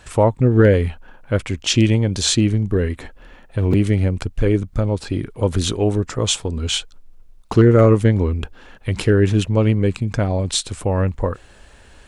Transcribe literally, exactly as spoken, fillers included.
Falkner Wray, after cheating and deceiving Brake, and leaving him to pay the penalty of his over-trustfulness, cleared out of England and carried his money-making talents to foreign parts.